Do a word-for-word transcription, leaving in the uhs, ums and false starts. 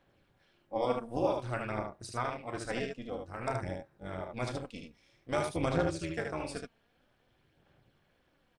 और वो अवधारणा इस्लाम और ईसाईयत की जो अवधारणा है मजहब की, मैं उसको मजहब इसलिए कहता हूँ, उसे